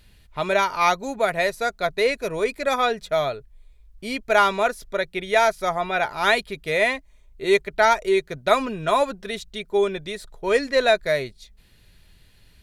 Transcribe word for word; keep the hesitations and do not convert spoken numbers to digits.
हमरा आगू बढ़यसँ कतेक रोकि रहल छल, ई परामर्श प्रक्रियासँ हमर आँखिकेँ एकटा एकदम नव दृष्टिकोण दिस खोलि देलक अछि।